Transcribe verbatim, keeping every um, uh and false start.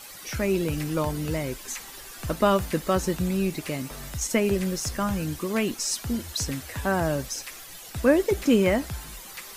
trailing long legs. Above, the buzzard mewed again, sailing the sky in great swoops and curves. "Where are the deer?"